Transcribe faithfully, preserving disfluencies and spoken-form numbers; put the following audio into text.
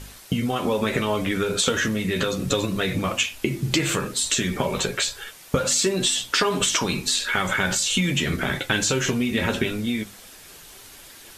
you might well make an argument that social media doesn't doesn't make much difference to politics. But since Trump's tweets have had huge impact and social media has been used